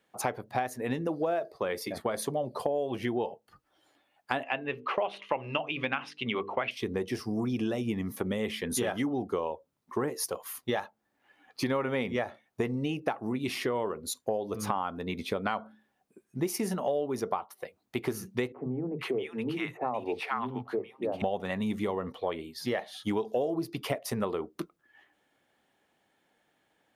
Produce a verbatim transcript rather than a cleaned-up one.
type of person. And in the workplace, it's yeah. where someone calls you up and, and they've crossed from not even asking you a question, they're just relaying information. So yeah. you will go, great stuff. Yeah. Do you know what I mean? Yeah. They need that reassurance all the mm. time. They need each other. Now, this isn't always a bad thing because they communicate, communicate and each child will communicate yeah. more than any of your employees. Yes. You will always be kept in the loop.